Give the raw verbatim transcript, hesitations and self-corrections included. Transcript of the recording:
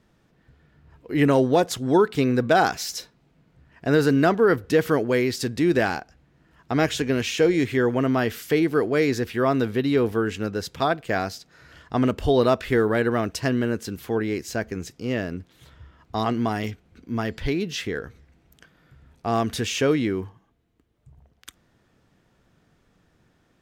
You know, what's working the best? And there's a number of different ways to do that. I'm actually going to show you here one of my favorite ways. If you're on the video version of this podcast, I'm going to pull it up here right around ten minutes and forty-eight seconds in on my my page here um, to show you.